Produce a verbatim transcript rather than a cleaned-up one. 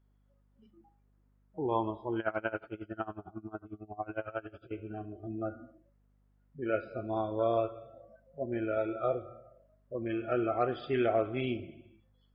اللهم صل على سيدنا محمد وعلى آل سيدنا محمد ملء السماوات وملء الأرض وملء العرش العظيم